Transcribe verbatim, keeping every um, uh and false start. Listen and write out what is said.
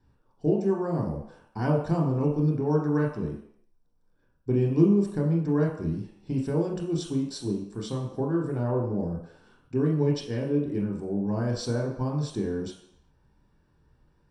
Hold your row. I'll come and open the door directly." But in lieu of coming directly, he fell into a sweet sleep for some quarter of an hour more, during which added interval Raya sat upon the stairs,